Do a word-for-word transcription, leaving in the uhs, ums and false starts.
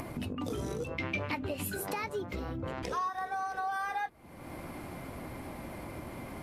And this is Daddy Pig.